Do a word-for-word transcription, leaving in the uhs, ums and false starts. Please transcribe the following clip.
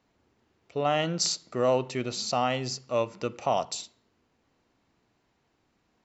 Plants grow to the size of the pot.